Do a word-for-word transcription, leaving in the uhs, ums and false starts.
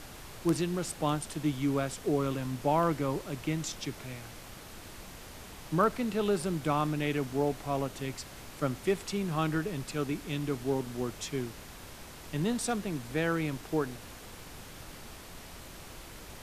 was in response to the U S oil embargo against Japan. Mercantilism dominated world politics from fifteen hundred until the end of World War Two. And then something very important.